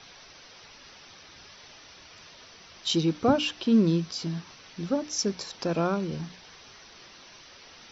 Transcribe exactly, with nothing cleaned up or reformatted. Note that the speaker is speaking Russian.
черепашки ниндзя двадцать вторая